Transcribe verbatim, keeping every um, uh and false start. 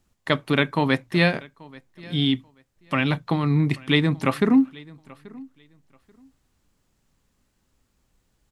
capturar como bestia y ponerlas como en un display de un trophy room.